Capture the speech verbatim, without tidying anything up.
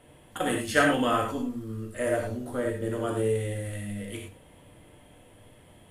Vabbè, diciamo, ma com- era comunque bene o male